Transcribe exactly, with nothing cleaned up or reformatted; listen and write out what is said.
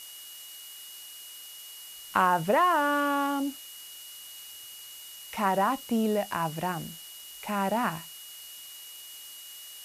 Avram. Karati Avram. Kara.